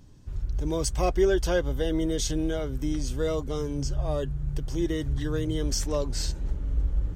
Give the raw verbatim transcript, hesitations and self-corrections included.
The most popular type of ammunition of these railguns are depleted uranium slugs.